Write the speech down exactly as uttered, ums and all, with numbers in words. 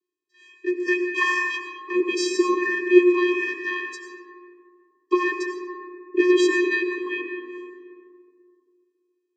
I'd be so happy if I had that. But the other side of that coin,